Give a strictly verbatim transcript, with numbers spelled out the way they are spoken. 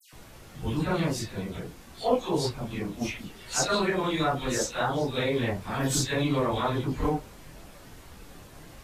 Budú tam aj si chvíľu. Koľko sa tam budú pušky? A samozrejme oni vám povedia, samozrejme, máme tu seniorov, máme tu pro